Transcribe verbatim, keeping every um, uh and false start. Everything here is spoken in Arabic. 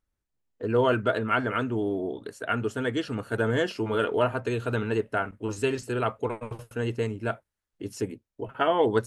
اللي هو الب- المعلم عنده عنده سنه جيش وما خدمهاش وما- ولا حتى جه خدم النادي بتاعنا، وازاي لسه بيلعب كوره في نادي تاني؟ لا، يتسجن وحاول